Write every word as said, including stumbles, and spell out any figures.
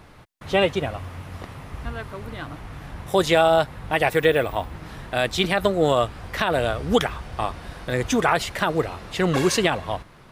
现在几点了？现在快五点了。好些俺家小姐姐了哈，呃，今天总共看了五闸啊，那个九闸看五闸，其实没有时间了哈。